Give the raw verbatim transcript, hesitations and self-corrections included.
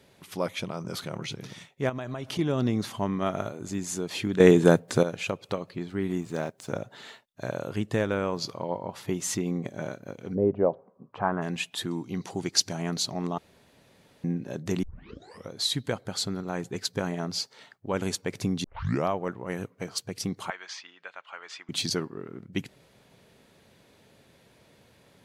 reflection on this conversation. Yeah, my, my key learnings from uh, these uh, few days at uh, Shoptalk is really that uh, uh, retailers are, are facing uh, a major challenge to improve experience online and uh, deliver a super personalized experience while respecting G D P R, while respecting privacy, data privacy, which is a big